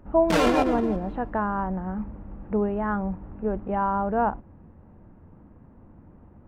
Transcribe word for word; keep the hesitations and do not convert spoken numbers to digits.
พรุ่งนี้เป็นวันหยุดราชการนะดูหรือยังหยุดยาวด้วย